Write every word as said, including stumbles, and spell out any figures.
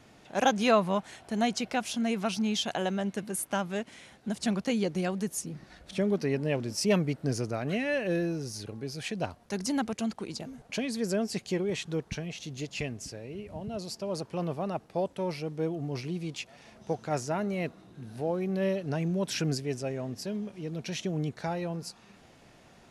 radiowo te najciekawsze, najważniejsze elementy wystawy no, w ciągu tej jednej audycji. W ciągu tej jednej audycji ambitne zadanie, yy, zrobię co się da. To gdzie na początku idziemy? Część zwiedzających kieruje się do części dziecięcej. Ona została zaplanowana po to, żeby umożliwić pokazanie wojny najmłodszym zwiedzającym, jednocześnie unikając